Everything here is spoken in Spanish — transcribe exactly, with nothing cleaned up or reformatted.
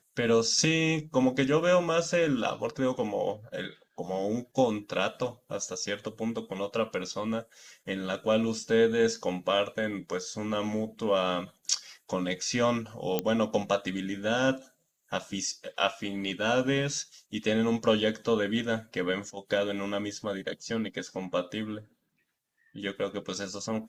Pero sí, como que yo veo más el amor, te digo, como, el, como un contrato hasta cierto punto con otra persona en la cual ustedes comparten pues una mutua conexión o bueno, compatibilidad, afis- afinidades y tienen un proyecto de vida que va enfocado en una misma dirección y que es compatible. Y yo creo que pues esos son